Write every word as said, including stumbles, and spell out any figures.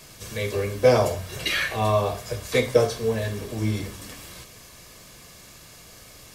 neighboring bell. Uh, I think that's when we